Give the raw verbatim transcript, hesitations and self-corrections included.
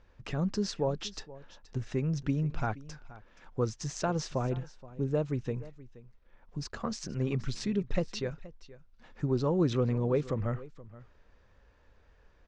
Countess watched the things being packed, was dissatisfied with everything, was constantly in pursuit of Petya, who was always running away from her.